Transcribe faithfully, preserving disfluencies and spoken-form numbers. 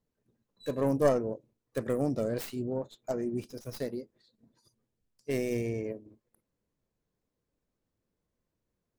Te pregunto algo, te pregunto a ver si vos habéis visto esta serie. Eh,